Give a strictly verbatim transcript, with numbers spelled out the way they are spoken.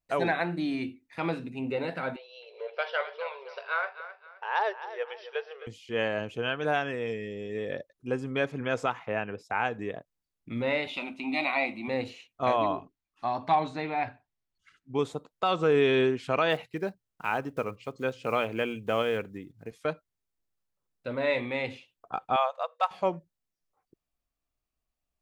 بس انا أوي. عندي خمس بتنجانات عاديين، ما ينفعش اعمل فيهم مسقعه. عادي يا، مش لازم، مش مش هنعملها يعني لازم مية في المية صح يعني، بس عادي يعني. ماشي، انا بتنجان عادي ماشي اعمله. اه. اقطعه ازاي بقى؟ بص، هتقطعه زي شرايح كده عادي، طرنشات اللي هي الشرايح اللي هي الدواير دي، عارفها؟ تمام ماشي. اه، تقطعهم.